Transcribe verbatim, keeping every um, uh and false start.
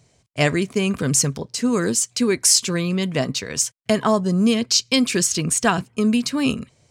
Everything from simple tours to extreme adventures, and all the niche, interesting stuff in between.